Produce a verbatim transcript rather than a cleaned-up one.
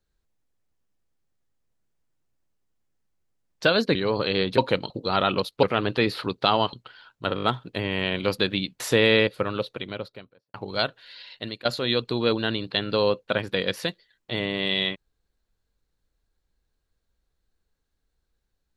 Sabes de yo, eh, yo que jugar a los pues realmente disfrutaba, ¿verdad? Eh, los de D C fueron los primeros que empecé a jugar. En mi caso, yo tuve una Nintendo tres D S. Eh,